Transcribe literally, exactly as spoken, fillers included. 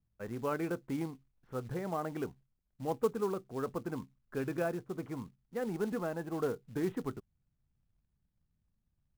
പരിപാടിയുടെ തീം ശ്രദ്ധേയമാണെങ്കിലും മൊത്തത്തിലുള്ള കുഴപ്പത്തിനും കെടുകാര്യസ്ഥതയ്ക്കും ഞാൻ ഇവന്റ് മാനേജരോട് ദേഷ്യപ്പെട്ടു.